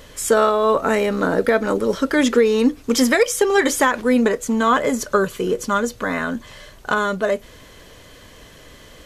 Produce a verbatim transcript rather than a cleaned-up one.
So I am uh, grabbing a little Hooker's Green, which is very similar to Sap Green, but it's not as earthy, it's not as brown. Um, but I